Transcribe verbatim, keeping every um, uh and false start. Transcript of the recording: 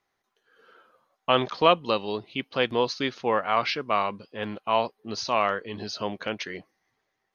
On club level he played mostly for Al-Shabab and Al-Nassr in his home country.